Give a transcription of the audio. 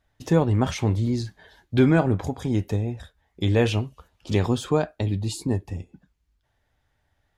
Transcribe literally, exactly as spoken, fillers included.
Le débiteur des marchandises demeure le propriétaire et l'agent qui les reçoit est le destinataire.